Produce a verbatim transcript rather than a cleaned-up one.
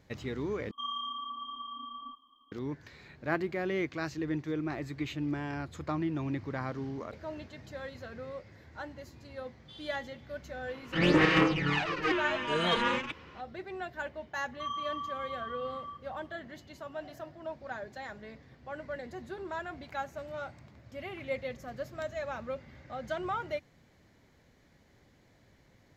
विद्यार्थीहरू राधिकाले class eleven twelve मा एजुकेसनमा छुटाउनै नहुने कुराहरू कग्निटिभ थ्योरीजहरू अनि त्यसपछि यो पियाजेट को थ्योरीज विभिन्न खालको प्याब्लेटियन थ्योरीहरू यो अन्तर्दृष्टि सम्बन्धी सम्पूर्ण कुराहरू चाहिँ हामीले पढ्नुपर्ने हुन्छ जुन मानव विकाससँग धेरै रिलेटेड छ जसमा चाहिँ अब हाम्रो जन्मदेखि